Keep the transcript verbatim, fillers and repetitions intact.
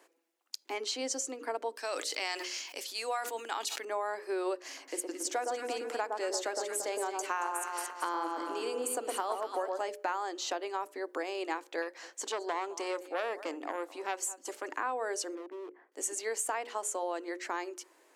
And she is just an incredible coach. And if you are a woman entrepreneur who has been struggling being productive, struggling staying on task, um, needing some help, work-life balance, shutting off your brain after such a long day of work, and or if you have different hours, or maybe this is your side hustle and you're trying to